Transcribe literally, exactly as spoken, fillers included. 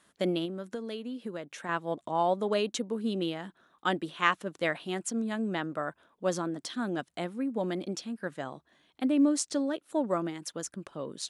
the name of the lady who had traveled all the way to Bohemia on behalf of their handsome young member was on the tongue of every woman in Tankerville, and a most delightful romance was composed.